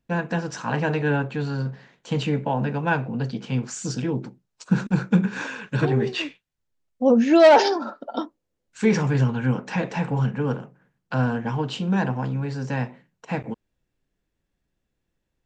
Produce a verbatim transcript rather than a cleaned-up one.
但但是查了一下那个就是天气预报，那个曼谷那几天有四十六度，然后就没去。好热呀！非常非常的热，泰泰国很热的。呃，然后清迈的话，因为是在泰国。